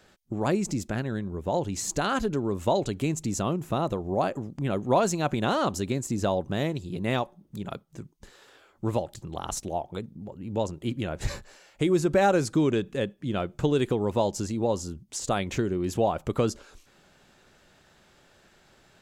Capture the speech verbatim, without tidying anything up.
raised his banner in revolt. He started a revolt against his own father, right, you know, rising up in arms against his old man here. Now, you know, the revolt didn't last long. It, he wasn't, you know, he was about as good at, at, you know, political revolts as he was staying true to his wife, because